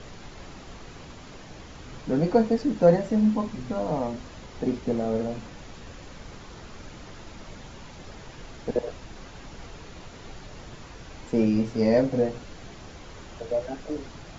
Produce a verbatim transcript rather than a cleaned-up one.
Lo único es que su historia sí es un poquito triste, la verdad. Pero sí, siempre.